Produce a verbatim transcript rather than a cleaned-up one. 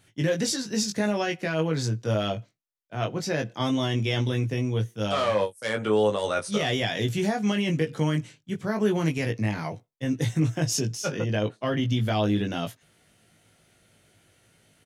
You know, this is this is kind of like uh, what is it? The uh, what's that online gambling thing with uh, oh FanDuel and all that stuff? Yeah, yeah. If you have money in Bitcoin, you probably want to get it now, and, unless it's you know already devalued enough.